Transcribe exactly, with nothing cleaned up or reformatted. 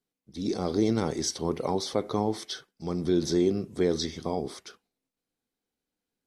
Die Arena ist heut' ausverkauft, man will sehen, wer sich rauft.